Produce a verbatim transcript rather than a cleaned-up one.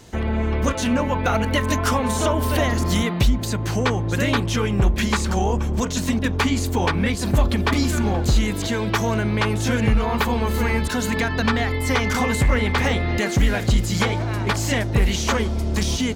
What you know about it, they have to come so fast. Yeah, peeps are poor, but they ain't joining no Peace Corps. What you think they're peace for? Makes them fucking beef more. Kids killing corner mains, turning on former friends, cause they got the Mac ten, color spray and paint. That's real life G T A, except that it's straight. The shit